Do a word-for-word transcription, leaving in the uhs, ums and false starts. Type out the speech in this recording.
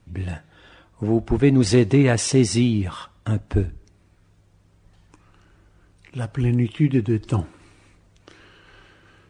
Vous pouvez nous aider à saisir un peu la plénitude de temps.